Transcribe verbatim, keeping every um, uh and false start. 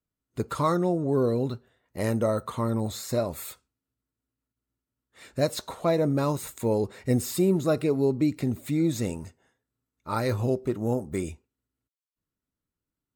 the carnal world and our carnal self. That's quite a mouthful and seems like it will be confusing. I hope it won't be.